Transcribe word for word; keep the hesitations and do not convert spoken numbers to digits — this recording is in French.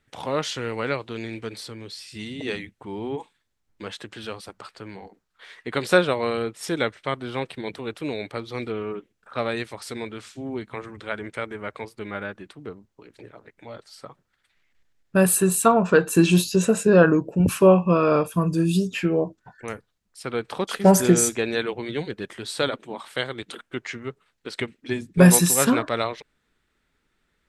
Proche, euh, ouais, leur donner une bonne somme aussi, à Hugo, m'acheter plusieurs appartements. Et comme ça, genre, euh, tu sais, la plupart des gens qui m'entourent et tout n'auront pas besoin de travailler forcément de fou. Et quand je voudrais aller me faire des vacances de malade et tout, ben, vous pourrez venir avec moi, tout ça. Bah, c'est ça, en fait. C'est juste ça, c'est euh, le confort, euh, enfin, de vie, tu vois. Ouais. Ça doit être trop Je triste pense que de c'est gagner à l'euro million, mais d'être le seul à pouvoir faire les trucs que tu veux. Parce que les- bah, ton c'est entourage n'a ça. pas l'argent.